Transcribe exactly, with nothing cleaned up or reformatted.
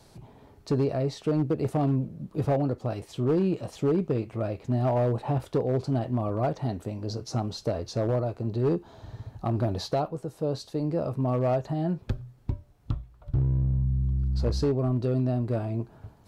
to the A string. But if I'm if I want to play three a three beat Drake now, I would have to alternate my right hand fingers at some stage. So what I can do, I'm going to start with the first finger of my right hand. So see what I'm doing there? I'm going